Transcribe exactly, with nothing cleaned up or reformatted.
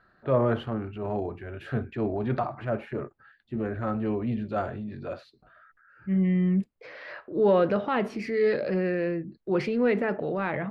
段位上去之后，我觉得就就我就打不下去了，基本上就一直在一直在死。嗯，我的话其实呃，我是因为在国外，然后